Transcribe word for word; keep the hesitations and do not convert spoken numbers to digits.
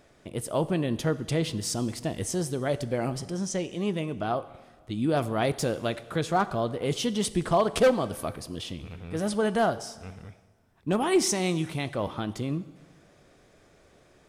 It's open to interpretation to some extent. It says the right to bear arms. It doesn't say anything about that you have right to, like Chris Rock called it, it should just be called a kill motherfuckers machine, because mm-hmm. that's what it does. Mm-hmm. Nobody's saying you can't go hunting.